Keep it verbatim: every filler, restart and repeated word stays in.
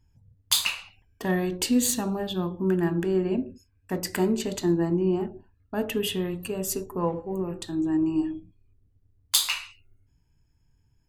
Tarehe tisa mwezi wa kumi na mbili katika nchi ya Tanzania watu husherehekea siku ya uhuru wa Tanzania.